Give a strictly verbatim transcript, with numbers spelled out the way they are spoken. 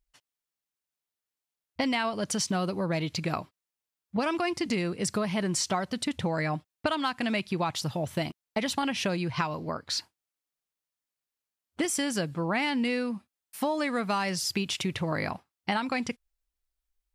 And now it lets us know that we're ready to go. What I'm going to do is go ahead and start the tutorial, but I'm not going to make you watch the whole thing. I just want to show you how it works. This is a brand new, fully revised speech tutorial, and I'm going to